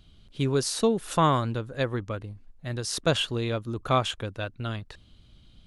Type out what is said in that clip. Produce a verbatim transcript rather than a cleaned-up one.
He was so fond of everybody, and especially of Lukashka that night.